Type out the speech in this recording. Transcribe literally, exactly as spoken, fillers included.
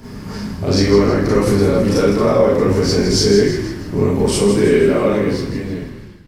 Así que bueno, hay profes de la pista del Prado, hay profes en C, bueno, por suerte la verdad que se tiene